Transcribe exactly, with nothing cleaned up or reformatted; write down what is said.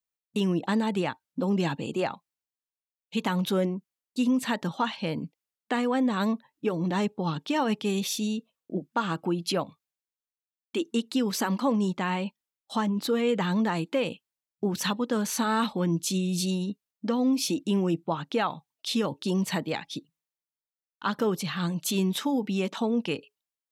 因为安那抓拢抓袂了。迄当阵，警察就发现台湾人用来跋筊的家私有百几种。伫一九三零年代，犯罪人内底有差不多三分之二，拢是因为跋筊去互警察抓去。啊，阁有一项真趣味的统计，